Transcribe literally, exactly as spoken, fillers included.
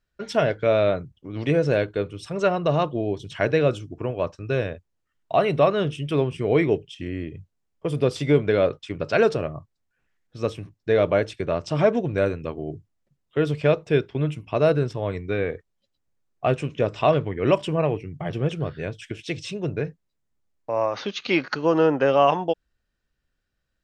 한참 약간 우리 회사 약간 좀 상장한다 하고 좀 잘 돼가지고 그런 것 같은데 아니 나는 진짜 너무 지금 어이가 없지. 그래서 나 지금 내가 지금 나 잘렸잖아. 그래서 나 지금 내가 말했지 나 차 할부금 내야 된다고. 그래서 걔한테 돈을 좀 받아야 되는 상황인데 아니 좀 야 다음에 뭐 연락 좀 하라고 좀 말 좀 해주면 안 되냐? 솔직히 솔직히 친구인데. 와, 솔직히 그거는 내가 한번